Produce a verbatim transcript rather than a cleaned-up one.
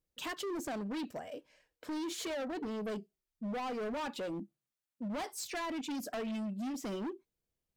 catching this on replay, please share with me, like, while you're watching, what strategies are you using